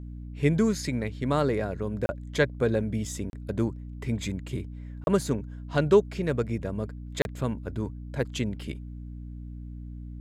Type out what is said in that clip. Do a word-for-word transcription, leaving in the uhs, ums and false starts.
ꯍꯤꯟꯗꯨꯁꯤꯡꯅ ꯍꯤꯃꯥꯂꯌꯥꯔꯣꯝꯗ ꯆꯠꯄ ꯂꯝꯕꯤꯁꯤꯡ ꯑꯗꯨ ꯊꯤꯡꯖꯤꯟꯈꯤ ꯑꯃꯁꯨꯡ ꯍꯟꯗꯣꯛꯈꯤꯅꯕꯒꯤꯗꯃꯛ ꯆꯠꯐꯝ ꯑꯗꯨ ꯊꯠꯆꯤꯟꯈꯤ꯫